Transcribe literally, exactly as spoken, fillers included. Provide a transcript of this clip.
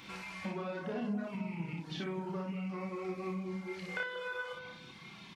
വദനം ചുവന്നു.